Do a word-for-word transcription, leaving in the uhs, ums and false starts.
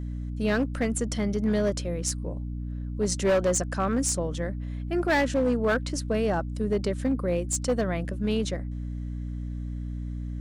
The young prince attended military school, was drilled as a common soldier, and gradually worked his way up through the different grades to the rank of major.